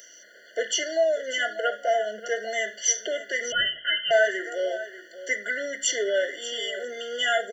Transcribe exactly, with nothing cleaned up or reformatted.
Почему у меня пропал интернет? Что ты не говорил? Ты глючила, и у меня